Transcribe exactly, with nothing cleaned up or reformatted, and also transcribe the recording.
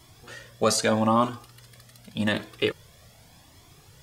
what's going on. You know, it